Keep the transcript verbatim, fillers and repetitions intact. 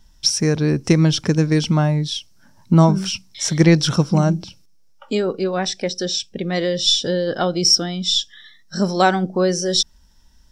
ser temas cada vez mais novos, hum. segredos revelados? Eu, eu acho que estas primeiras uh, audições revelaram coisas